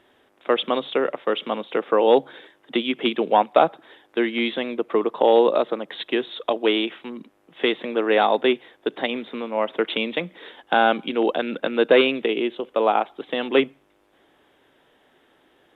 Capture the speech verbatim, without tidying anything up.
First Minister, a First Minister for all. The D U P don't want that. They're using the protocol as an excuse away from facing the reality. The times in the North are changing. Um, you know, in, in the dying days of the last Assembly,